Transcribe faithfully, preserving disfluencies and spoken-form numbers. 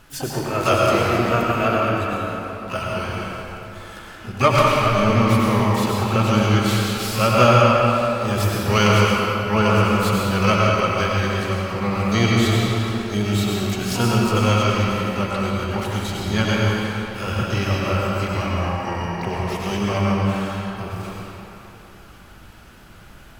Sepuka se pokazuje, že sada jeste bojazan sa nevratna pandemija za koronavirusom. Virusom juče sedam zaraženih, dakle ne poštujući mjere i onda imamo to što imamo.